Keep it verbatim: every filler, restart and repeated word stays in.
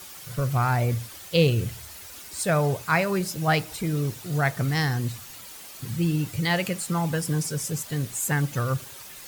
provide aid. So I always like to recommend the Connecticut Small Business Assistance Center